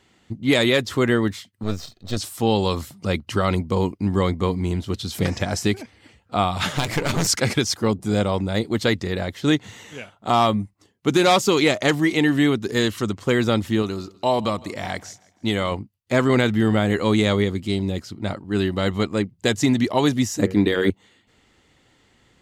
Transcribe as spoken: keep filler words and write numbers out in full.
Yeah, you had Twitter, which was just full of like drowning boat and rowing boat memes, which is fantastic. uh, I could I, was, I could have scrolled through that all night, which I did actually. Yeah. Um, but then also, yeah, every interview with the, uh, for the players on field, it was all about the Axe. You know, everyone had to be reminded, oh yeah, we have a game next. Not really reminded, but like that seemed to be always be secondary.